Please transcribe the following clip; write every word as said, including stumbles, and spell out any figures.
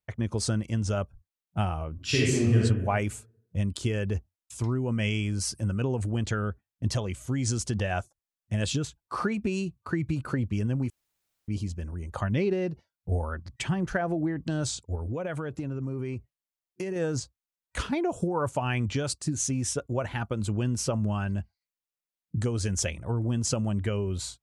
Jack Nicholson ends up uh, chasing his wife and kid through a maze in the middle of winter until he freezes to death. And it's just creepy, creepy, creepy. And then we he's been reincarnated or time travel weirdness or whatever at the end of the movie. It is kind of horrifying just to see what happens when someone goes insane or when someone goes